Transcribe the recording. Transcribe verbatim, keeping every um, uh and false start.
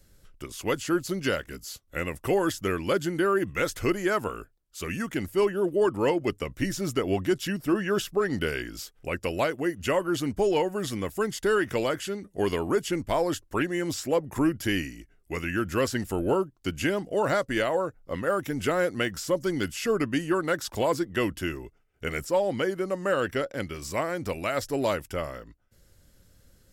to sweatshirts and jackets, and of course their legendary best hoodie ever. So you can fill your wardrobe with the pieces that will get you through your spring days, like the lightweight joggers and pullovers in the French Terry collection or the rich and polished premium Slub Crew tee. Whether you're dressing for work, the gym, or happy hour, American Giant makes something that's sure to be your next closet go-to. And it's all made in America and designed to last a lifetime.